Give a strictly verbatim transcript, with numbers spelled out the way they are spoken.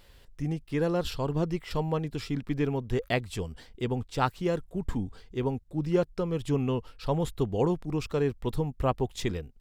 তিনি কেরালার সর্বাধিক সম্মানিত শিল্পীদের মধ্যে একজন এবং চাকিয়ার কুঠু এবং কুদিয়াত্তমের জন্য সমস্ত বড় পুরস্কারের প্রথম প্রাপক ছিলেন।